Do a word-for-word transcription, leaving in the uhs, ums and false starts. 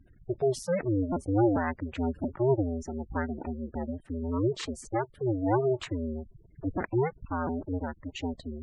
But there certainly was no lack of joyful greetings on the part of everybody from the moment she stepped from the railway train with her Aunt Polly and Doctor Chilton.